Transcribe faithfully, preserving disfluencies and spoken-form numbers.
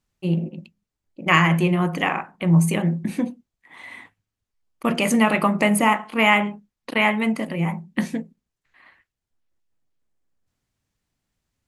Y nada, tiene otra emoción, porque es una recompensa real, realmente real.